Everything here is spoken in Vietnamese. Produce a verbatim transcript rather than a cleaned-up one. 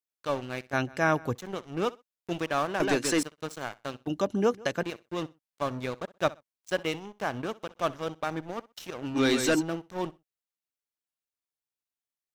cầu ngày càng cao của chất lượng nước, cùng với đó là việc xây dựng cơ sở hạ tầng cung cấp nước tại các địa phương còn nhiều bất cập, dẫn đến cả nước vẫn còn hơn ba mươi mốt triệu người dân nông thôn